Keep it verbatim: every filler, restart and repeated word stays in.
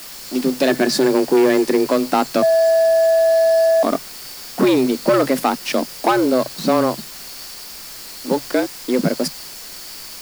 di tutte le persone con cui io entro in contatto. Quindi quello che faccio quando sono book, io per questo